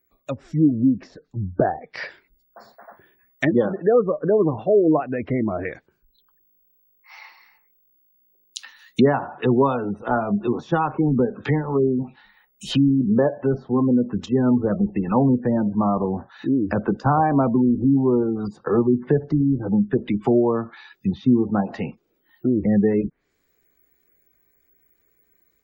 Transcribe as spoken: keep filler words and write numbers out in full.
a few weeks back. And yeah. there was a, there was a whole lot that came out here. Yeah, it was. Um, it was shocking, but apparently he met this woman at the gym who happens to be an OnlyFans model. Mm. At the time, I believe he was early fifties, I think fifty-four, and she was nineteen. Mm. And they